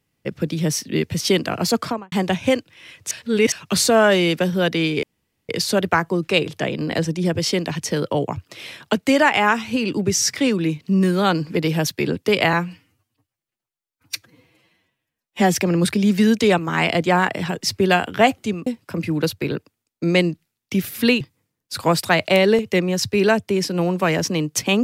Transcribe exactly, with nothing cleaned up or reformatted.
på de her øh, patienter, og så kommer han derhen lidt, og så, øh, hvad hedder det, så er det bare gået galt derinde. Altså, de her patienter har taget over. Og det, der er helt ubeskriveligt nederen ved det her spil, det er, her skal man måske lige vide det om mig, at jeg spiller rigtig computerspil, men de fleste, skråstreg alle dem, jeg spiller, det er sådan nogen, hvor jeg er sådan en tank,